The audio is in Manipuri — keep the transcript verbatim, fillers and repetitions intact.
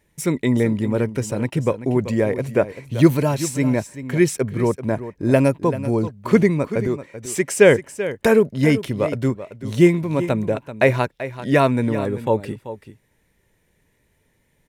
ꯑꯃꯁꯨꯡ ꯏꯪꯂꯦꯟꯒꯤ ꯃꯔꯛꯇ ꯁꯥꯟꯅꯈꯤꯕ ꯑꯣ ꯗꯤ ꯑꯥꯏ ꯑꯗꯨꯗ ꯌꯨꯕꯔꯥꯖ ꯁꯤꯡꯅ ꯀ꯭ꯔꯤꯁ ꯕ꯭ꯔꯣꯗꯅ ꯂꯪꯉꯛꯄ ꯕꯣꯜ ꯈꯨꯗꯤꯡꯃꯛ ꯑꯗꯨ ꯁꯤꯛꯁꯔ ꯇꯔꯨꯛ ꯌꯩꯈꯤꯕ ꯑꯗꯨ ꯌꯦꯡꯕ ꯃꯇꯝꯗ ꯑꯩꯍꯥꯛ ꯌꯥꯝꯅ ꯅꯨꯡꯉꯥꯏꯕ ꯐꯥꯎꯈꯤ ꯫